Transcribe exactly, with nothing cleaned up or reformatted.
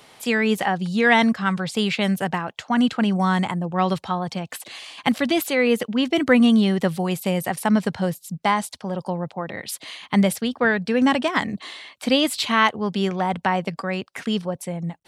series of year-end conversations about twenty twenty-one and the world of politics. And for this series, we've been bringing you the voices of some of the Post's best political reporters. And this week, we're doing that again. Today's chat will be led by the great Cleve Wootson.